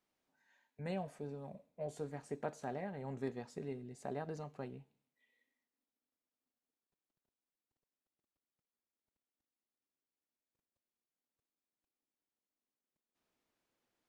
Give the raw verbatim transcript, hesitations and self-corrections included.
Mais on faisait- on se versait pas de salaire et on devait verser les, les salaires des employés.